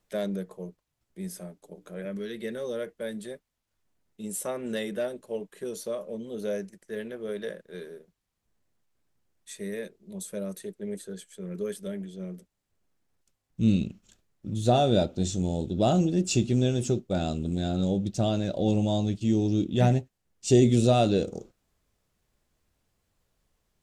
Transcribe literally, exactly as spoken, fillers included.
den de kork insan korkar. Yani böyle genel olarak bence insan neyden korkuyorsa onun özelliklerini böyle e, şeye Nosferatu'ya eklemeye çalışmışlar. O açıdan güzeldi. Hmm. Güzel bir yaklaşım oldu. Ben bir de çekimlerini çok beğendim. Yani o bir tane ormandaki yoru yani şey güzeldi.